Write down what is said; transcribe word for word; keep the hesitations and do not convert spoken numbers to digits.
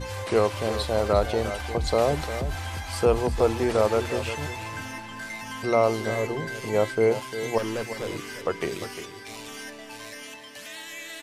के ऑप्शंस हैं राजेंद्र प्रसाद, सर्वपल्ली राधाकृष्ण, लाल नेहरू या फिर वल्लभ भाई पटेल।